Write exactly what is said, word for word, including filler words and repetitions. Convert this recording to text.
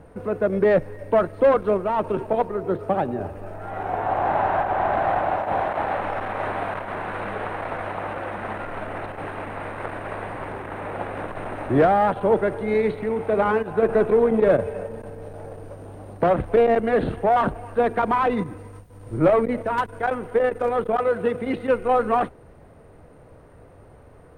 També per tots els altres pobles d'Espanya. Ja sóc aquí, ciutadans de Catalunya, per fer més forta que mai la unitat que han fet a les hores difícils de les nostres